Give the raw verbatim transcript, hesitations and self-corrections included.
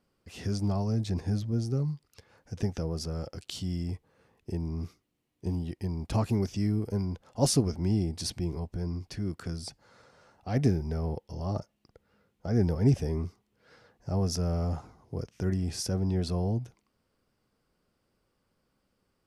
his knowledge and his wisdom. I think that was a, a key in in in talking with you, and also with me, just being open too, because I didn't know a lot. I didn't know anything. I was uh what thirty-seven years old.